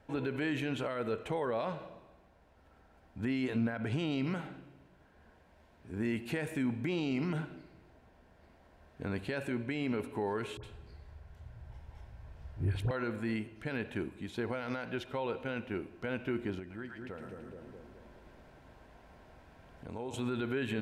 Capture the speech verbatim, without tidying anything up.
The divisions are the Torah, the Nabhim, the Kethubim, and the Kethubim, of course, is part of the Pentateuch. You say, why not just call it Pentateuch? Pentateuch is a Greek term. And those are the divisions.